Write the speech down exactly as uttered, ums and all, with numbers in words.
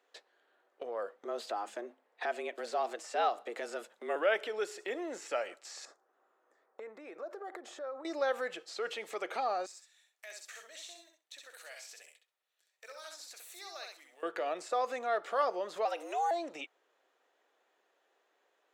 Or, most often, having it resolve itself because of miraculous insights. Indeed, let the record show we leverage searching for the cause as permission to procrastinate. It allows us to feel like we work on solving our problems while ignoring the